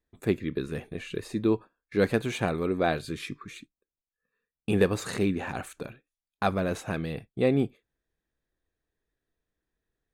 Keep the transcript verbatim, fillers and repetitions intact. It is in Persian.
فکری به ذهنش رسید و ژاکت و شلوار ورزشی پوشید. این لباس خیلی حرف داره. اول از همه یعنی